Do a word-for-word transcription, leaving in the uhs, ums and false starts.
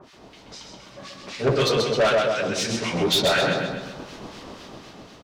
Let us also try and listen from both sides.